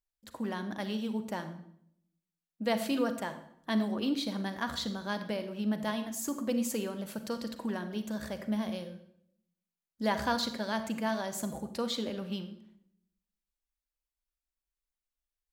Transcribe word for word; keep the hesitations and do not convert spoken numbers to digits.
את כולם על יהירותם. ואפילו עתה, אנו רואים שהמלאך שמרד באלוהים עדיין עסוק בניסיון לפתות את כולם להתרחק מהאל. לאחר שקרא תיגר על סמכותו של אלוהים,